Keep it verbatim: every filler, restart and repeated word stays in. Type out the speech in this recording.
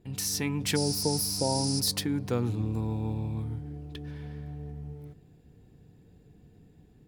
and sing joyful songs to the Lord.